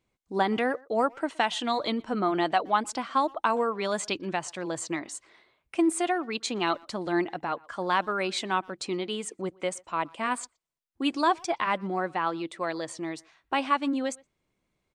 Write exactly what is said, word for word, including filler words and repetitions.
lender, or professional in Pomona that wants to help our real estate investor listeners, consider reaching out to learn about collaboration opportunities with this podcast. We'd love to add more value to our listeners by having you as